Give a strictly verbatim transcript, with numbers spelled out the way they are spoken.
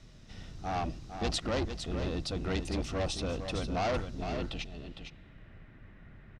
Um, it's great. It's, it's a great thing for us to, to admire and to